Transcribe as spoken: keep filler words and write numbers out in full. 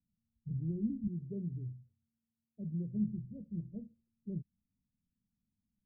Deg wayen i yeddan deg-s, ad naf amek yettwasneqed